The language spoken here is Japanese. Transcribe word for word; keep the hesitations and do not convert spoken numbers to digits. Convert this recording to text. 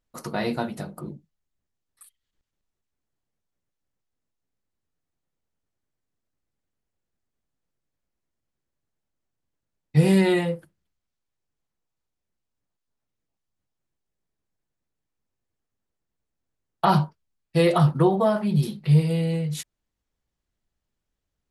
とか映画見たく？へえ、あ、へえ、あ、ローバーミニ、へえ、